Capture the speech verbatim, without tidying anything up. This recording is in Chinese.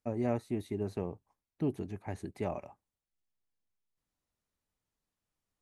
呃要休息的时候，肚子就开始叫了。